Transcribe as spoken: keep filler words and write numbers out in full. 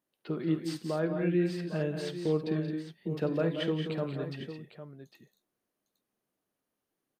to its libraries and sportive intellectual community.